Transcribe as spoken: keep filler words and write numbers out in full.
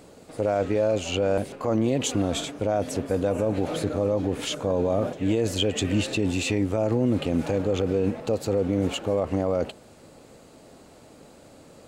sprawia, że konieczność pracy pedagogów, psychologów w szkołach jest rzeczywiście dzisiaj warunkiem tego, żeby to, co robimy w szkołach, miało